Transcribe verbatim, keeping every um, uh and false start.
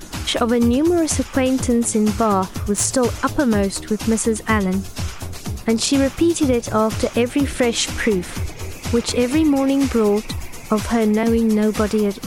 of a numerous acquaintance in Bath was still uppermost with Missus Allen, and she repeated it after every fresh proof, which every morning brought, of her knowing nobody at